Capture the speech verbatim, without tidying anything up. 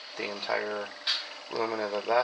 the entire lumen of the vessel.